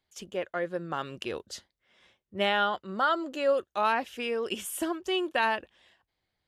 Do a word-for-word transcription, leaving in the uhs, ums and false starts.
to get over mum guilt. Now, mum guilt, I feel, is something that